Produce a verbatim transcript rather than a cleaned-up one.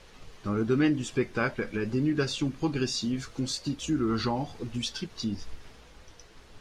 Dans le domaine du spectacle, la dénudation progressive constitue le genre du striptease.